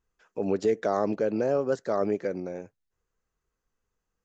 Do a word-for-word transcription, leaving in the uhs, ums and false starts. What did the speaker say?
और मुझे काम करना है और बस काम ही करना है।